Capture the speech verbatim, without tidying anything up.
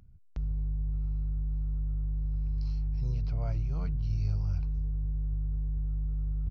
не твое дело